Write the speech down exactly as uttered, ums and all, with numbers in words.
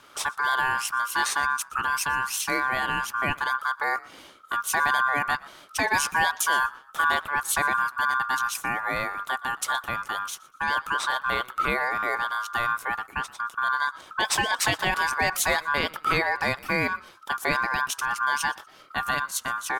Chipletters, musicians, producers, songwriters, marketing people, and servant and women. Jervis Grant, too. Connect with Servant has been in the business for a year and done no tattoo things. We appreciate Made Here, Irvin is down for the Christian community. Make sure you check out his website, made here dot com, to find the links to his music, events, and services.